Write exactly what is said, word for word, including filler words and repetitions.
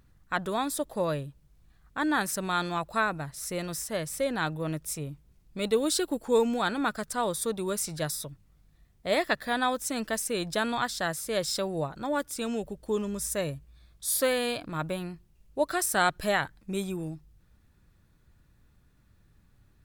Adoa nso kɔe. Ana nsɛmano akɔ aba se no sɛ sei na agro no te. Mede wo hye kukuo mu a na makata wo so de wasi gya so. Ɛyɛ kakra na wote nka sɛ gya no ahyɛ ase ɛhye wo a na watea mu kukuo no mu sɛ soe maben. Wo kasa pɛ a meyi wo.